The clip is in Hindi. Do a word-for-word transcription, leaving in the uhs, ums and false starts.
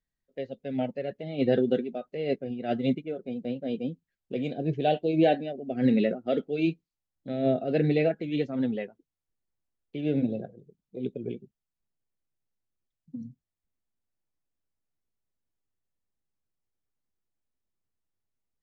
पे सब पे मारते रहते हैं, इधर उधर की बातें, कहीं राजनीति की और कहीं कहीं कहीं कहीं। लेकिन अभी फिलहाल कोई भी आदमी आपको बाहर नहीं मिलेगा, हर कोई अ, अगर मिलेगा टीवी के सामने मिलेगा। टीवी में मिलेगा, बिल्कुल बिल्कुल बिल्कुल। हम्म,